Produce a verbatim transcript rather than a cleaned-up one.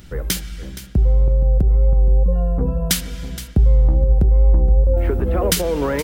Real. Should the telephone ring?